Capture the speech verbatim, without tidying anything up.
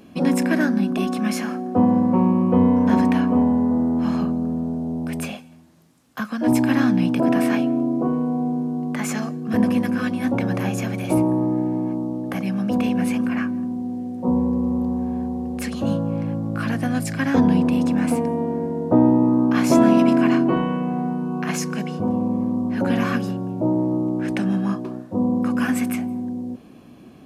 みんな力を抜いていきましょう。まぶた、頬、口、顎の力を抜いてください。多少間抜けな顔になっても大丈夫です。誰も見ていませんから。次に体の力を抜いていきます。足の指から足首、ふくらはぎ、太もも、股関節、